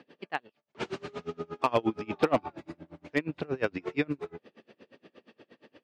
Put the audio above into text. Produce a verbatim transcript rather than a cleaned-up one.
¿Qué tal? Auditron, centro de audición